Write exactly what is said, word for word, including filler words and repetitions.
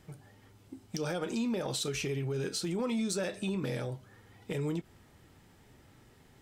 you'll have an email associated with it. So you want to use that email, and when you